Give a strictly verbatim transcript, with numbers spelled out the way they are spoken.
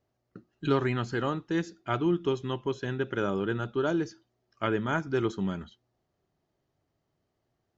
Los rinocerontes adultos no poseen depredadores naturales, además de los humanos.